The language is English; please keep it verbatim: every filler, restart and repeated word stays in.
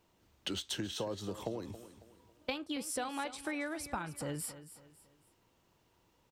just two sides of the coin. Thank you so much for your responses.